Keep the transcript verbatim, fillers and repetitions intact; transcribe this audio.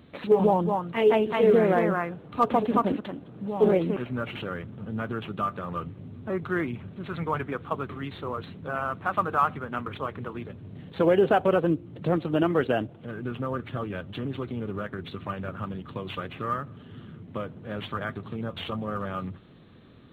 one eight zero. Participant three. It isn't necessary, and neither is the doc download. I agree. This isn't going to be a public resource. Uh, pass on the document number so I can delete it. So where does that put us in terms of the numbers then? Uh, there's nowhere to tell yet. Jamie's looking into the records to find out how many closed sites there are. But as for active cleanup, somewhere around